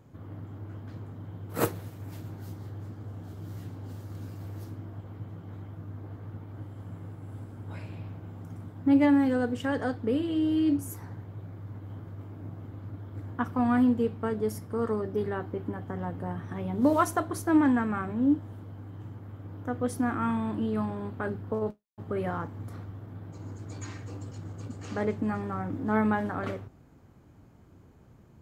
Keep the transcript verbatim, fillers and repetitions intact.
Mega mega love shoutout, babes. Ako nga hindi pa, Diyos ko, Rudy, lapit na talaga. Ayan, bukas tapos naman na, mami. Tapos na ang iyong pagpupuyat. Balik ng norm normal na ulit.